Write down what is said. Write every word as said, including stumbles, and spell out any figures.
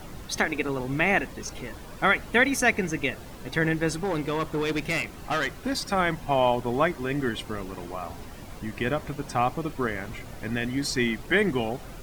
I'm starting to get a little mad at this kid. Alright, thirty seconds again. I turn invisible and go up the way we came. Alright, this time, Paul, the light lingers for a little while. You get up to the top of the branch, and then you see Bingle